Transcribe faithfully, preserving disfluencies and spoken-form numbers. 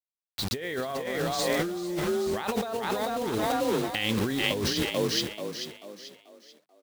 Today, Rattle, Today, Rattle, Rattle, Rattle, Rattle, Rattle, Rattle, Angry Ocean, Ocean, Ocean, Ocean.